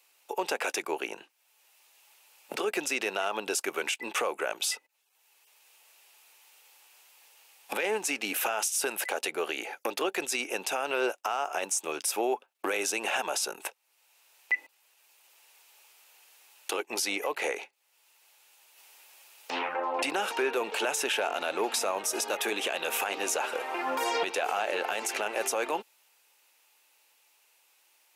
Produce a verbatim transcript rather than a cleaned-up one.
Unterkategorien. Drücken Sie den Namen des gewünschten Programms. Wählen Sie die Fast Synth-Kategorie und drücken Sie Internal A eins null zwei Raising Hammer Synth. Drücken Sie OK. Die Nachbildung klassischer Analog-Sounds ist natürlich eine feine Sache. Mit der A L eins Klangerzeugung